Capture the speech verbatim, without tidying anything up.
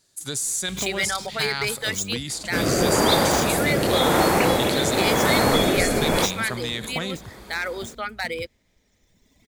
The simplest path of least resistance because it is thinking from the equation.